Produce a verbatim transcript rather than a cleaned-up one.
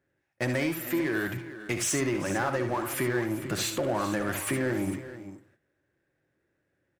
And they feared exceedingly. Now they weren't fearing the storm, they were fearing